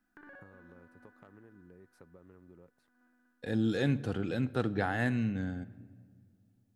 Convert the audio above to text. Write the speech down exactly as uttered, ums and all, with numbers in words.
والله تتوقع مين اللي يكسب بقى منهم دلوقتي؟ الانتر الانتر جعان.